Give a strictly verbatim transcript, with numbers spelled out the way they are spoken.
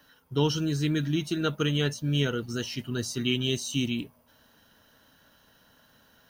должен незамедлительно принять меры в защиту населения Сирии.